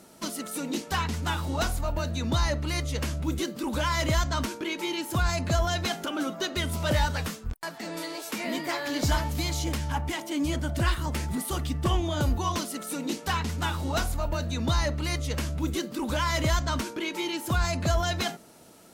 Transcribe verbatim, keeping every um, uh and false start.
Если все не так, нахуй, освободи мои плечи. Будет другая рядом, прибери в своей голове, там лютый беспорядок. Не так лежат вещи, опять я не дотрахал. Высокий тон в моем голосе, все не так, нахуй, освободи мои плечи. Будет другая рядом, прибери в своей голове.